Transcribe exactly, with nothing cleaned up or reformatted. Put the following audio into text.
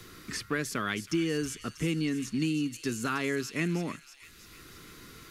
express our ideas, opinions, needs, desires, and more.